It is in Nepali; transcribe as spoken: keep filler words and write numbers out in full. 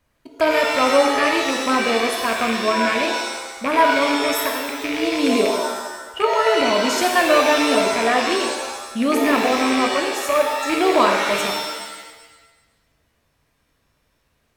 चित्तलाई प्रभावकारी रूपमा व्यवस्थापन गर्नाले मलाई मनको शान्ति मिल्यो र मलाई भविष्यका लगानीहरूका लागि योजना बनाउन पनि सजिलो भएको छ।